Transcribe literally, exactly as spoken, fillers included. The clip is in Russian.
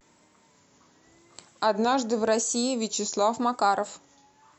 однажды в россии вячеслав макаров